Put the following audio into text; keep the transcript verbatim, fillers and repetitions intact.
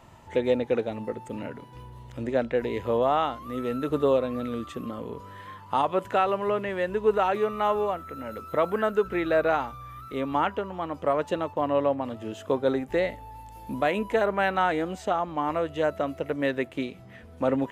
అట్లాగే ఇక్కడ కనబడుతున్నాడు. అందుకే అంటాడు, యెహోవా నీవెందుకు దూరంగా నిల్చున్నావు, ఆపత్కాలంలో నీవెందుకు దాగి ఉన్నావు అంటున్నాడు. ప్రభునందు ప్రియులారా, ఈ మాటను మన ప్రవచన కోణంలో మనం చూసుకోగలిగితే భయంకరమైన హింస మానవ జాతి అంతటి మీదకి, మరి